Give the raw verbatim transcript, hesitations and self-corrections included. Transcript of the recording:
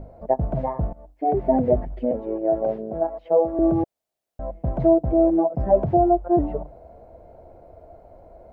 だからせんさんびゃくきゅうじゅうよねんには将軍朝廷の最高の官職